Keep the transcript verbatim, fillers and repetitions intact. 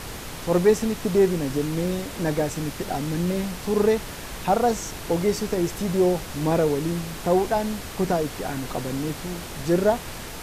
torbeesinitti deebina jennee nagaasinitti dhaamannee turre har'as ogeessota istiidiyoo mara waliin ta'uudhaan kutaa itti aanu qabanneetu jirra